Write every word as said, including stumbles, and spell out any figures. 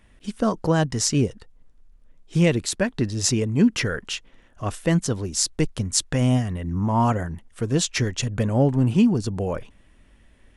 He felt glad to see it. He had expected to see a new church, offensively spick and span and modern, for this church had been old when he was a boy.